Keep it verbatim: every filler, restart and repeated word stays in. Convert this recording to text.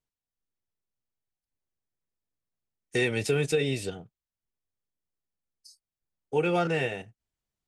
えーめちゃめちゃいいじゃん。俺はね、